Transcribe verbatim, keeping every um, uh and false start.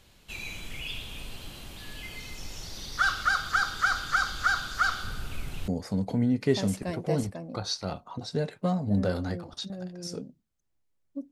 もうそのコミュニケーションっていうところに特化した話であれば問題はないかもしれないです。